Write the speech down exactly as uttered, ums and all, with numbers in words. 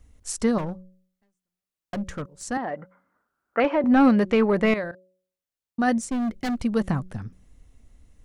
Still, Mud Turtle said, they had known that they were there. Mud seemed empty without them.